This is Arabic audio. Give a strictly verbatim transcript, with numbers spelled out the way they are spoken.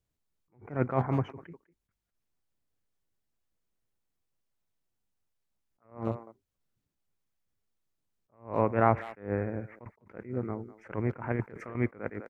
ممكن ارجعه محمد شكري. اه اه بيلعب في فاركو تقريبا او سيراميكا، حاجه كده، سيراميكا تقريبا.